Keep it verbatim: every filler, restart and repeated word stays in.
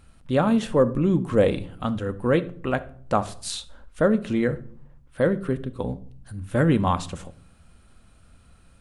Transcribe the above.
The eyes were blue-grey under great black tufts, very clear, very critical, and very masterful.